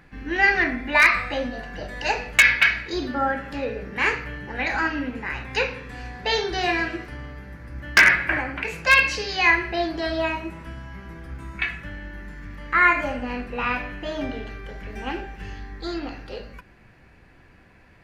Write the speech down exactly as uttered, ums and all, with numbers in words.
നമ്മൾ black paint എടുത്തിട്ട് ഈ ബോട്ടിൽ നമ്മൾ ഒന്നായിട്ട് പെയിന്റ് ചെയ്യണം. നമുക്ക് സ്റ്റാർട്ട് ചെയ്യാം പെയിന്റ് ചെയ്യാൻ. ആദ്യം ഞാൻ ബ്ലാക്ക് പെയിന്റ് എടുത്തിട്ട് എന്നിട്ട്